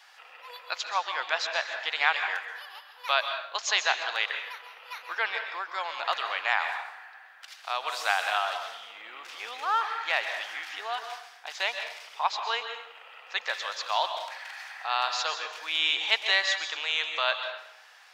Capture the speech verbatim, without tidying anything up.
That's probably our best bet for getting out of here. But let's save that for later. We're going to, we're going the other way now. Uh, what is that? Uh, uvula? Yeah, the uvula, I think, possibly. I think that's what it's called. Uh, so if we hit this, we can leave, but